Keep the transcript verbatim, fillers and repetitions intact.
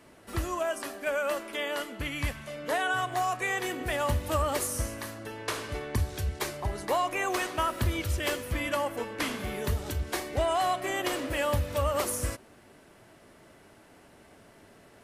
Blue as a girl can be, then I'm walking in Memphis. I was walking with my feet ten feet off a Beale, walking in Memphis.